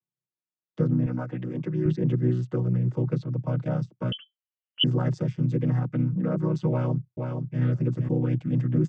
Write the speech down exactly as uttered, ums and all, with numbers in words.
Doesn't mean I'm not going to do interviews. Interviews is still the main focus of the podcast, but these live sessions are going to happen, you know, every once in a while, while, and I think it's a cool way to introduce